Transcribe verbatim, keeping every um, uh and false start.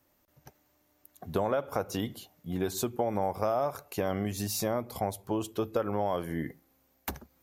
Dans la pratique, il est cependant rare qu'un musicien transpose totalement à vue.